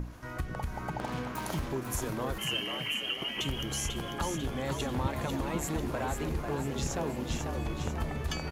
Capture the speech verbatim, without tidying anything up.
E por dezenove, a Unimed é a marca mais lembrada em plano de saúde.